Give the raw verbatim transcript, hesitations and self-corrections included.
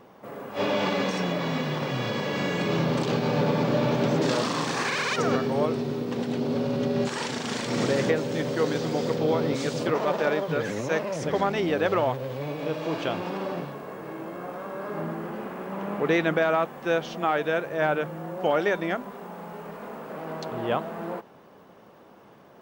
Och det är helt nytt gummi som åker på. Inget skrubbat där inte. sex komma nio, det är bra. Det är fortsatt. Och det innebär att Schneider är kvar i ledningen. Ja.